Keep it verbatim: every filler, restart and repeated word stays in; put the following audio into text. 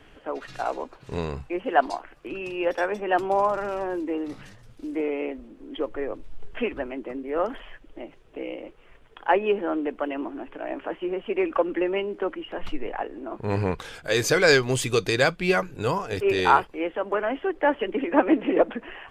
a Gustavo, mm. que es el amor. Y a través del amor, de, de, yo creo firmemente en Dios, este, ahí es donde ponemos nuestro énfasis, es decir, el complemento quizás ideal, ¿no? Uh-huh. eh, se habla de musicoterapia, ¿no? Este... Sí, ah, sí, eso, bueno, eso está científicamente